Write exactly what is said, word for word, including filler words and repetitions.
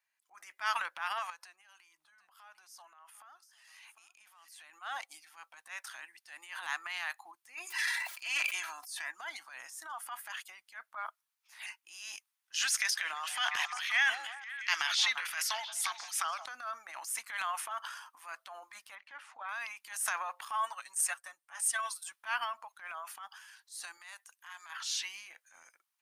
Au départ, le parent va tenir les deux bras de son enfant et éventuellement, il va peut-être lui tenir la main à côté et éventuellement, il va laisser l'enfant faire quelques pas. Et jusqu'à ce que l'enfant apprenne à marcher de façon cent pour cent autonome. Mais on sait que l'enfant va tomber quelquefois et que ça va prendre une certaine patience du parent pour que l'enfant se mette à marcher euh,